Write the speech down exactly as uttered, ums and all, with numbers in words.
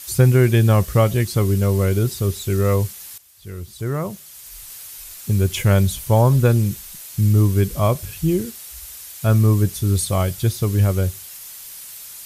center it in our project so we know where it is. So zero, zero, zero. In the transform, then move it up here and move it to the side, just so we have a